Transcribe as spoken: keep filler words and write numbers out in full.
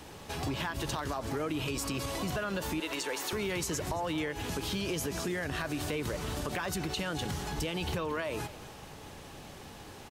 We have to talk about Brody Hasty. He's been undefeated. He's raced three races all year, but he is the clear and heavy favorite. But guys who could challenge him, Danny Kilray,